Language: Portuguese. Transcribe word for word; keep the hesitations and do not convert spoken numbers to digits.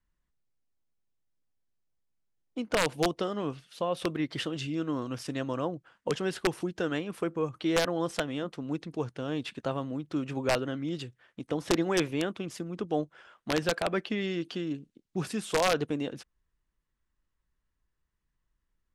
Então, voltando só sobre questão de ir no, no cinema ou não, a última vez que eu fui também foi porque era um lançamento muito importante, que estava muito divulgado na mídia, então seria um evento em si muito bom. Mas acaba que, que por si só, dependendo,